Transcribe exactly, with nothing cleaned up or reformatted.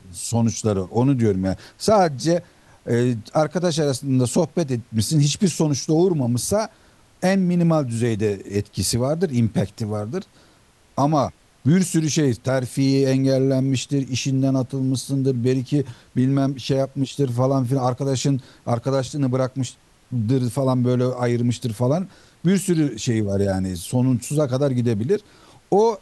sonuçları, onu diyorum yani. Sadece e, arkadaş arasında sohbet etmişsin, hiçbir sonuç doğurmamışsa en minimal düzeyde etkisi vardır, impact'i vardır. Ama bir sürü şey, terfi engellenmiştir, işinden atılmışsındır, belki bilmem şey yapmıştır falan filan, arkadaşın arkadaşlığını bırakmıştır falan, böyle ayırmıştır falan. Bir sürü şey var yani, sonsuza kadar gidebilir. O